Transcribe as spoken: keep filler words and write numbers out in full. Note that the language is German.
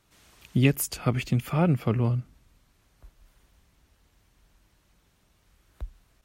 Jetzt habe ich den Faden verloren.